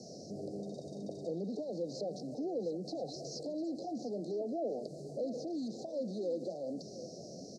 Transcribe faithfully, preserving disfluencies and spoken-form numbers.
Only because of such grueling tests can we confidently award a free five-year guarantee.